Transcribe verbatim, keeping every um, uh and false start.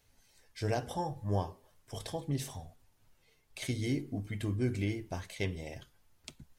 Je la prends, moi, pour trente mille francs! crié ou plutôt beuglé par Crémière.